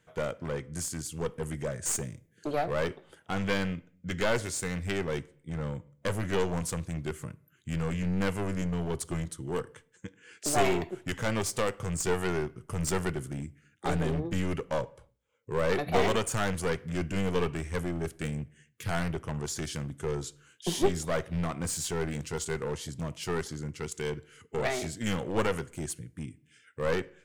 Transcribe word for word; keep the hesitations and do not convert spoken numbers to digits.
that like this is what every guy is saying, yeah, right? And then the guys were saying, hey, like, you know, every girl wants something different. You know, you never really know what's going to work. So right. you kind of start conservative, conservatively and mm-hmm. then build up, right? Okay. But a lot of times, like, you're doing a lot of the heavy lifting, carrying the conversation because she's, like, not necessarily interested, or she's not sure she's interested, or right. she's, you know, whatever the case may be, right?